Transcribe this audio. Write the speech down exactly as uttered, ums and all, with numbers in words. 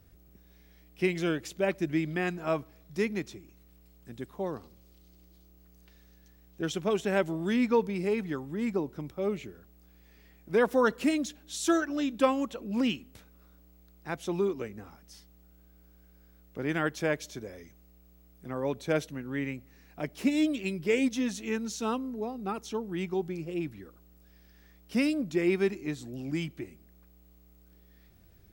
Kings are expected to be men of dignity and decorum. They're supposed to have regal behavior, regal composure. Therefore, kings certainly don't leap. Absolutely not. But in our text today, in our Old Testament reading, a king engages in some, well, not so regal behavior. King David is leaping.